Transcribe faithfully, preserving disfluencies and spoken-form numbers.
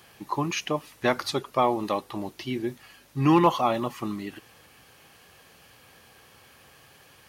im Kunststoff-, Werkzeugbau und Automotive nur noch einer von mehreren